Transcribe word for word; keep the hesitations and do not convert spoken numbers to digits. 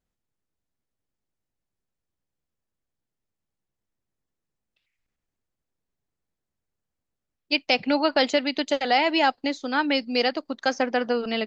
ये टेक्नो का कल्चर भी तो चला है। अभी आपने सुना, मे, मेरा तो खुद का सर दर्द होने